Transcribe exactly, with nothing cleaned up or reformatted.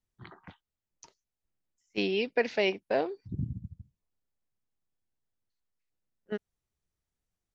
Sí, perfecto.